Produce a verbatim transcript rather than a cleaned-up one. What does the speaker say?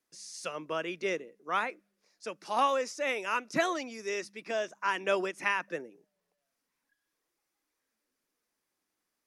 somebody did it, right? So Paul is saying, I'm telling you this because I know it's happening.